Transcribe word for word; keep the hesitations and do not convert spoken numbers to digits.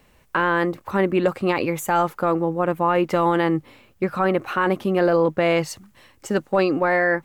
and kind of be looking at yourself going, well, what have I done? And you're kind of panicking a little bit to the point where